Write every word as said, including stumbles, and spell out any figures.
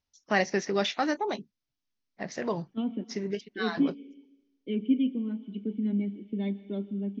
Parece coisa que eu gosto de fazer também. Deve ser bom. Nossa, se divertir na eu água. Que, eu queria, como, tipo assim, nas minhas cidades próximas aqui,